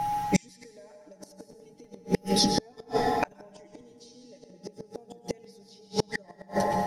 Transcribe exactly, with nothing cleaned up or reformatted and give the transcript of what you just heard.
Jusque-là, la disponibilité des développeurs a rendu inutile le développement de tels outils concurrents.